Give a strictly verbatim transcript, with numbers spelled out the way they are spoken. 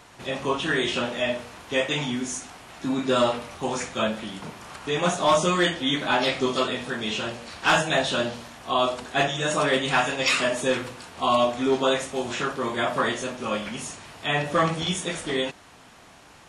enculturation and getting used to the host country. They must also retrieve anecdotal information. As mentioned, uh, Adidas already has an extensive uh, global exposure program for its employees, and from these experiences,